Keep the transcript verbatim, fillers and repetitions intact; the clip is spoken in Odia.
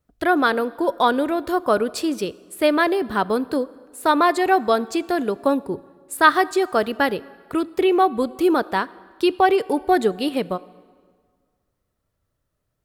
ଛାତ୍ରମାନଙ୍କୁ ଅନୁରୋଧ କରୁଛି ଯେ ସେମାନେ ଭାବନ୍ତୁ ସମାଜର ବଞ୍ଚିତ ଲୋକଙ୍କୁ ସାହାଯ୍ୟ କରିବାରେ କୃତ୍ରିମ ବୁଦ୍ଧିମତ୍ତା କିପରି ଉପଯୋଗୀ ହେବ ।